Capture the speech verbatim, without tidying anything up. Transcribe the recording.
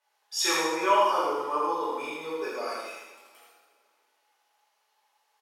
Se unió a los nuevos dominios de Valle.